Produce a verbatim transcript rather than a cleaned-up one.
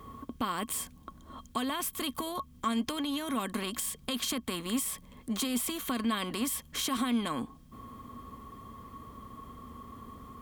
पाच. ऑलास्त्रिको आंतोनियो रॉड्रिक्स एकशे तेवीस. जेसी फर्नांडिस शहाण्णव.